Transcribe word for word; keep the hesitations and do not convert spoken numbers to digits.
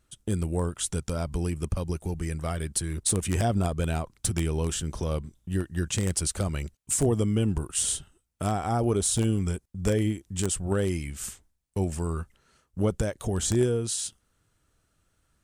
in the works that the, I believe the public will be invited to. So if you have not been out to the Alotian Club, your your chance is coming. For the members, I, I would assume that they just rave over what that course is,